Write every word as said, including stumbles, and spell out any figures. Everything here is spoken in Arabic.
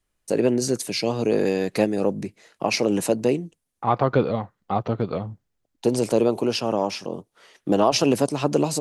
تقريبا نزلت في شهر آه، كام يا ربي؟ عشرة اللي فات باين. اعتقد اه اعتقد اه تنزل تقريبا كل شهر عشرة. من عشرة اللي فات لحد اللحظة